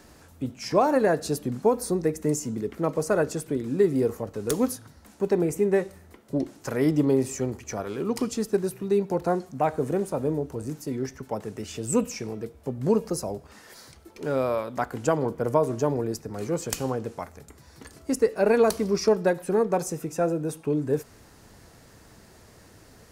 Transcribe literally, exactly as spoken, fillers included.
Picioarele acestui bot sunt extensibile. Prin apăsarea acestui levier foarte drăguț, putem extinde cu trei dimensiuni picioarele. Lucru ce este destul de important dacă vrem să avem o poziție, eu știu, poate de șezut și nu de pe burtă sau uh, dacă geamul, pervazul geamului este mai jos și așa mai departe. Este relativ ușor de acționat, dar se fixează destul de